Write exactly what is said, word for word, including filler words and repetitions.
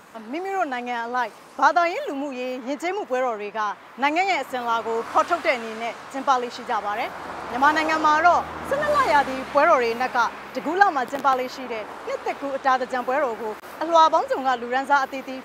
Mimiro Nanga like Bada Lumuye, Yemu Pueroriga, Nanga Senlago, Pototeni, Zimbali Shidabare, Yamananga Maro, Senalaya di Puerori Naka, the Gulama Zimbali Shide, Niteku Tada Zampuero, Alua Bonzunga Luranza Atiti,